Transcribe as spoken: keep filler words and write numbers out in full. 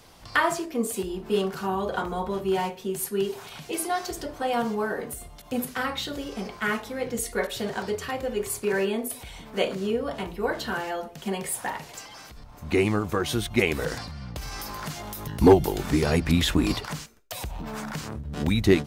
As you can see, being called a mobile V I P suite is not just a play on words. It's actually an accurate description of the type of experience that you and your child can expect. Gamer versus gamer. Mobile V I P Suite. We take